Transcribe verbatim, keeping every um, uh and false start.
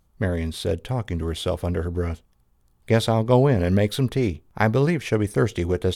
Marion said, talking to herself under her breath. "Guess I'll go in and make some tea. I believe she'll be thirsty with this